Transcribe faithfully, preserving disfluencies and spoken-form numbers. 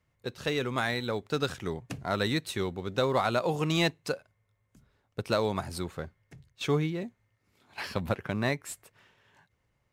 تخيلوا معي لو بتدخلوا على يوتيوب وبتدوروا على أغنية بتلاقوها محذوفة. شو هي؟ رح أخبركم نيكست.